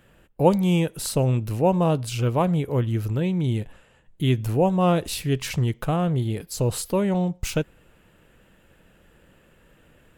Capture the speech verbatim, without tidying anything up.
Oni są dwoma drzewami oliwnymi i dwoma świecznikami, co stoją przed